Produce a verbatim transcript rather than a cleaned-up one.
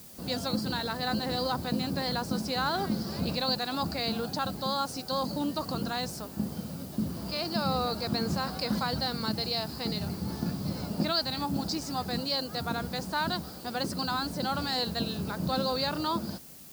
Pienso que es una de las grandes deudas pendientes de la sociedad y creo que tenemos que luchar todas y todos juntos contra eso. ¿Qué es lo que pensás que falta en materia de género? Creo que tenemos muchísimo pendiente. Para empezar, me parece que un avance enorme del, del actual gobierno